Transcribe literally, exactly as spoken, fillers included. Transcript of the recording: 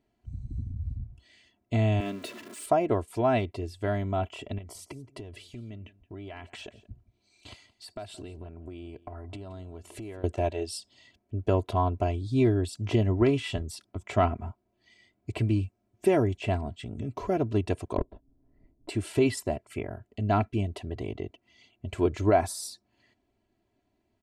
And fight or flight is very much an instinctive human reaction, especially when we are dealing with fear that is built on by years, generations of trauma. It can be very challenging, incredibly difficult to face that fear and not be intimidated, and to address